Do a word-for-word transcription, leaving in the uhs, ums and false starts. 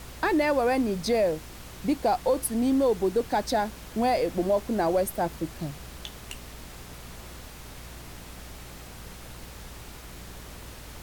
A na-ewere Niger dịka otu n'ime obodo kacha nwee ekpomọkụ na West Africa.